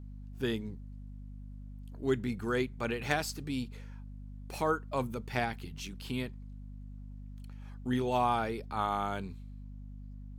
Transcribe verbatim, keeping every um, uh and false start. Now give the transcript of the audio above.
thing would be great, but it has to be part of the package. You can't rely on